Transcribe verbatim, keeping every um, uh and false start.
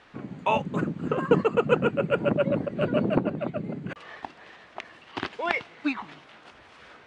Oh! Uy! Uy!